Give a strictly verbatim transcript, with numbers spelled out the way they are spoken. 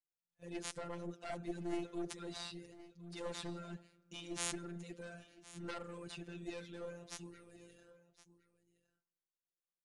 Ресторан обедный утилище, дешево и сердито, нарочито вежливое обслуживание.